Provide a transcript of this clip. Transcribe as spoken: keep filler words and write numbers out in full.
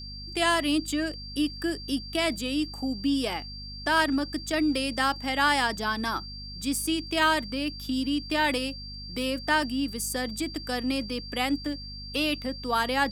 तेहारें च इक इक्कै जेही खूबी ऐ धार्मक झंडे दा फैह्राया जाना जिस्सी तेहार दे खीरी ध्याड़े देवता गी विसर्जित करने दे परैंत्त हेठ तोआरेआ